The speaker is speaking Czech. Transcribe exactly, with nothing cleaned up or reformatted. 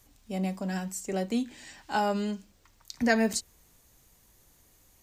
jen jako náctiletý. Um, tam je